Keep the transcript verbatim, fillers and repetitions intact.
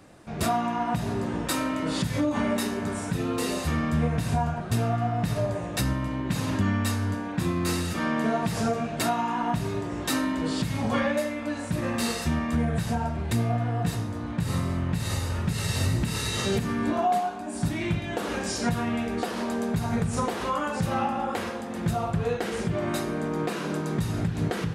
So much love, love it.